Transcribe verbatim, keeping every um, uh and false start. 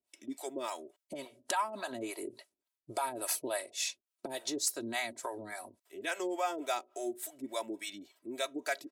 and dominated by the flesh, by just the natural realm.